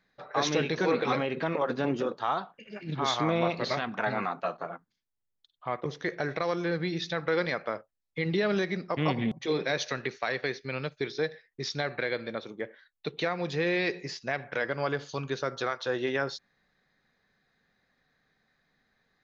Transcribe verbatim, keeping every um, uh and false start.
American American version जो था हाँ हाँ उसमें बात पता। स्नैपड्रैगन आता था। हाँ तो उसके अल्ट्रा वाले में भी स्नैपड्रैगन ही आता है इंडिया में, लेकिन अब हम्म अब हम्म। जो एस ट्वेंटी फाइव है इसमें इन्होंने फिर से स्नैपड्रैगन देना शुरू किया। तो क्या मुझे स्नैपड्रैगन वाले फोन के साथ जाना चाहिए या